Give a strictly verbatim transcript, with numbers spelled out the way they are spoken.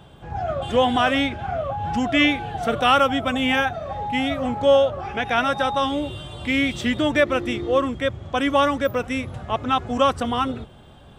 जो हमारी झूठी सरकार अभी बनी है कि उनको मैं कहना चाहता हूं कि शहीदों के प्रति और उनके परिवारों के प्रति अपना पूरा सम्मान